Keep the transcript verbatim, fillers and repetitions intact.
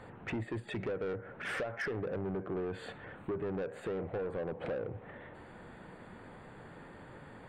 pieces together, fracturing the endonucleus within that same horizontal plane.